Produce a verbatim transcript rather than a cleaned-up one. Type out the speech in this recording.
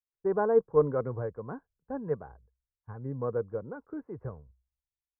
सेवालाई फोन गर्नुभएकोमा धन्यवाद। हामी मद्दत गर्न खुसी छौँ।